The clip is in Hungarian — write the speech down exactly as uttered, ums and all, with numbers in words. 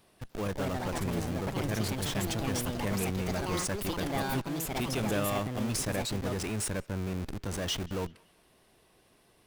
oldalakat néznünk, akkor természetesen csak ezt a kemény Németország képet kapjuk. Itt jön be a, a mi szerepünk, vagy az én szerepem, mint utazási blog